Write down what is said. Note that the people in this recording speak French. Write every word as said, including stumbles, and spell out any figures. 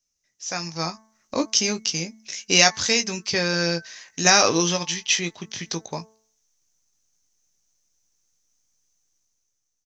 Ça me va. Ok, ok. Et après, donc euh, là, aujourd'hui, tu écoutes plutôt quoi?